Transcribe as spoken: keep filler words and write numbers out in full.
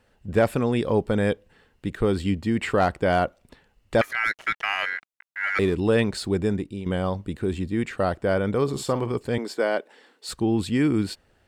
definitely open it because you do track that. Definitely links within the email because you do track that. And those are some of the things that schools use